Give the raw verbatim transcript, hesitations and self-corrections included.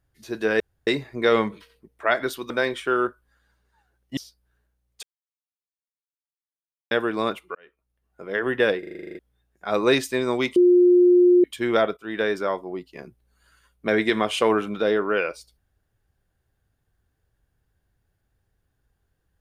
today and go and practice with the dang sure every lunch break of every day, at least in the weekend, two out of three days out of the weekend. Maybe give my shoulders a day of rest.